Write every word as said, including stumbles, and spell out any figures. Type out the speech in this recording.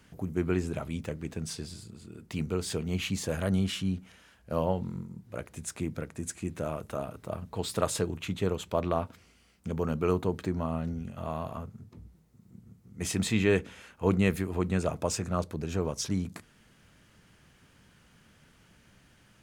Pokud by byli zdraví, tak by ten tým byl silnější, sehranější. Jo, prakticky, prakticky ta, ta, ta kostra se určitě rozpadla, nebo nebylo to optimální. A myslím si, že hodně, hodně zápasek nás podržel Vaclík.